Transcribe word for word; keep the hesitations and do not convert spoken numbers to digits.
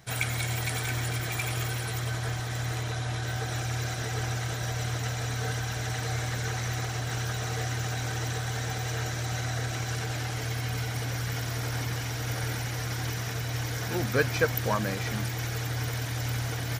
Ooh, good chip formation.